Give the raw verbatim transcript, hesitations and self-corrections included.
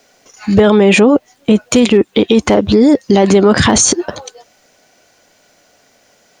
Bermejo est élu et établit la démocratie.